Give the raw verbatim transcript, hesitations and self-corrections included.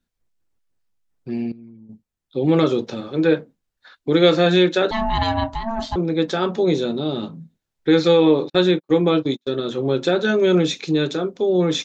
음, 너무나 좋다. 근데 우리가 사실 짜장면에는 빼놓을 수 없는 게 짬뽕이잖아. 그래서 사실 그런 말도 있잖아. 정말 짜장면을 시키냐, 짬뽕을